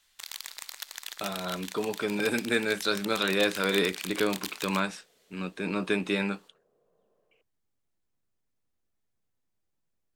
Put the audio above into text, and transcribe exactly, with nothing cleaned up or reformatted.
Ah, como que de, de nuestras mismas realidades, a ver, explícame un poquito más. No te, no te entiendo.